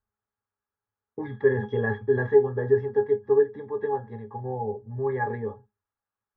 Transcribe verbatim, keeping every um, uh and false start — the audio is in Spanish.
Uy, pero es que la, la segunda yo siento que todo el tiempo te mantiene como muy arriba.